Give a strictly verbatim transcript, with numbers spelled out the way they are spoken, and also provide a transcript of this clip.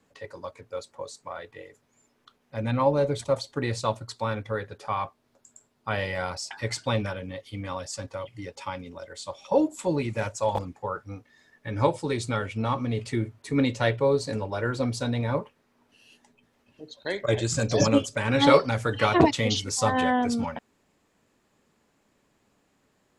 take a look at those posts by Dave. And then all the other stuff's pretty self-explanatory at the top. I uh, explained that in an email I sent out via Tiny Letter. So hopefully that's all important. And hopefully there's not many too, too many typos in the letters I'm sending out. That's great. I just sent the one in Spanish out and I forgot to change the subject this morning.